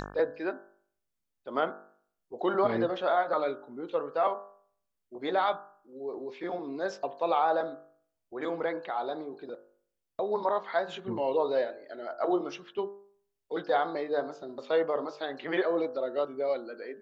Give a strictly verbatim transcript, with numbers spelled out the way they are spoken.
استاد كده، تمام، وكل واحد يا ايوه. باشا قاعد على الكمبيوتر بتاعه وبيلعب، و- وفيهم ناس ابطال عالم وليهم رانك عالمي وكده. اول مره في حياتي اشوف مم. الموضوع ده، يعني انا اول ما شفته قلت يا عم ايه ده، مثلا ده سايبر مثلا كبير قوي للدرجات دي ده، ولا ده ايه؟